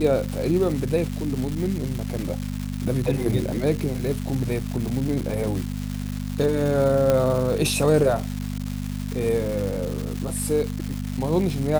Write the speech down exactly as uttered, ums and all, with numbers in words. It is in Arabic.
هي تقريبا بداية كل مدمن المكان ده. ده بيكون حلو من جدا. الأماكن اللي هي بتكون بداية كل مدمن القهاوي. آه الشوارع. آه بس ما أظنش إن هي